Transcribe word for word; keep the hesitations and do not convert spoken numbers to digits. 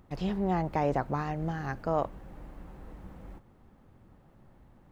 ที่ทำงานไกลจากบ้านมากก็